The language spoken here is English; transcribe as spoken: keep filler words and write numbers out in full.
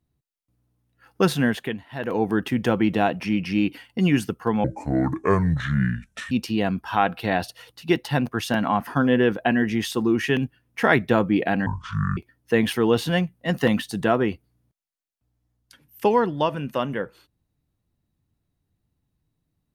Listeners can head over to W dot G G and use the promo code M G T T M podcast to get ten percent off Hernative Energy Solution. Try W Energy. Thanks for listening, and thanks to W. Thor: Love and Thunder.